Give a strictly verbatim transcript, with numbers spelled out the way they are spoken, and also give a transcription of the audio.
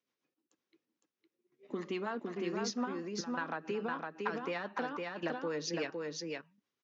Cultivar el periodisme, la narrativa, narrativa, el teatre, el teatre, la poesia. La poesia.